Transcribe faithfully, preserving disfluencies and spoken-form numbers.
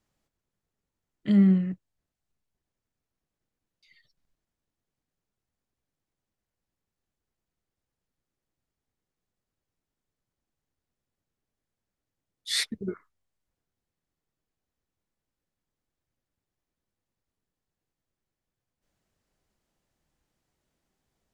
嗯。是。